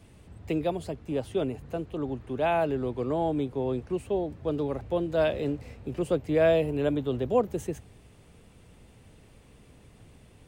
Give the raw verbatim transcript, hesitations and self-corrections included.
tengamos activaciones, tanto lo cultural, lo económico, incluso cuando corresponda, en incluso actividades en el ámbito del deporte, si es